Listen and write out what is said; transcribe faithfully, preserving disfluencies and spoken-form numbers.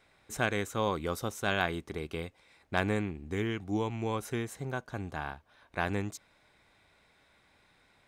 네 살에서 여섯 살 아이들에게 나는 늘 무엇 무엇을 생각한다 라는